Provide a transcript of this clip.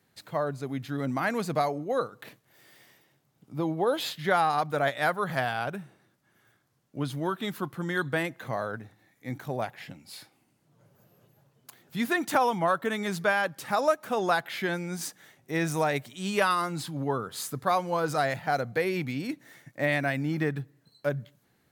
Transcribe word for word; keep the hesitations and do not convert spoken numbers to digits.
cards that we drew, and mine was about work. The worst job that I ever had was working for Premier Bank Card in collections. If you think telemarketing is bad, telecollections is like eons worse. The problem was I had a baby, and I needed a